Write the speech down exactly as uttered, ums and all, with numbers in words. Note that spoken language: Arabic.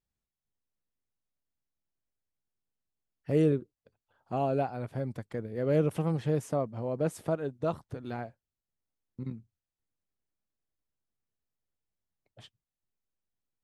هي اه لا انا فهمتك كده، يبقى هي الرفرفه مش هي السبب، هو بس فرق الضغط اللي ع- مم.